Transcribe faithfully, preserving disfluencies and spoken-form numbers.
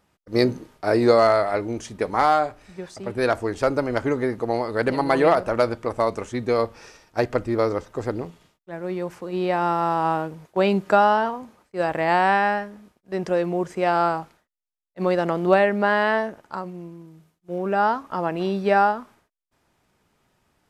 ¿También ha ido a algún sitio más? Yo sí. Aparte de la Fuensanta, me imagino que como eres más mayor, te habrás desplazado a otros sitios, habéis participado de otras cosas, ¿no? Claro, yo fui a Cuenca, Ciudad Real, dentro de Murcia hemos ido a Nonduermes, a Mula, a Vanilla,